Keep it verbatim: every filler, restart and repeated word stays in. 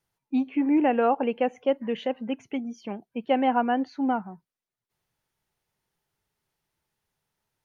Il cumule alors les casquettes de chef d'expédition et caméraman sous-marin.